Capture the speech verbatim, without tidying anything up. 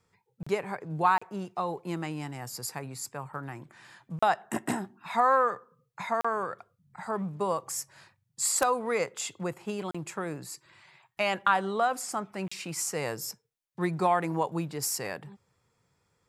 Get her, Y E O M A N S is how you spell her name. But her, her, her books, so rich with healing truths. And I love something she says regarding what we just said.